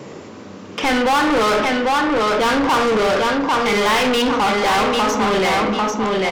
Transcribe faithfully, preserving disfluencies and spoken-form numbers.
Camborne Road, Camborne Road, Yang Kwang Road, Yang Kwang and Lai Ming Hotel, Cosmoland, Cosmoland.